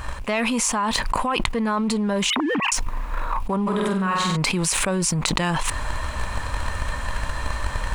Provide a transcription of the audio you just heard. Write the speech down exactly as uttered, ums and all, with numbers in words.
There he sat, quite benumbed and motionless. One would have imagined he was frozen to death.